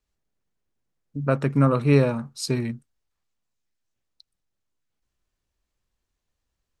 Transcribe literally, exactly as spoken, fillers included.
La tecnología, sí.